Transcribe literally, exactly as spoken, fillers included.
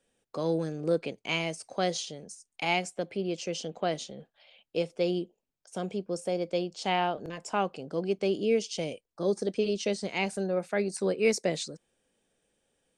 Go and look and ask questions. Ask the pediatrician question. If they, some people say that they child not talking, go get their ears checked. Go to the pediatrician, ask them to refer you to an ear specialist.